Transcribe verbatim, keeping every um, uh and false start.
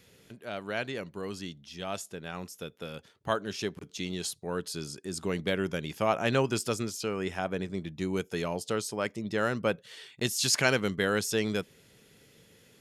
Uh, Randy Ambrosie just announced that the partnership with Genius Sports is is going better than he thought. I know this doesn't necessarily have anything to do with the All-Stars selecting Darren, but it's just kind of embarrassing that